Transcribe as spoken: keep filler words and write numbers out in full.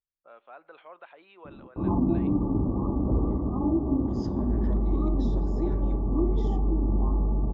فهل ده الحوار ده حقيقي ولا ولا ولا ايه؟ بص هو من رأيي الشخصي يعني هو مش